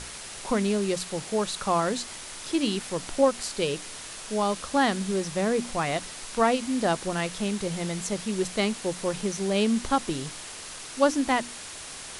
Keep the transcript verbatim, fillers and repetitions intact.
Cornelius for horse cars, Kitty for pork steak, while Clem, who is very quiet, brightened up when I came to him and said he was thankful for his lame puppy. Wasn't that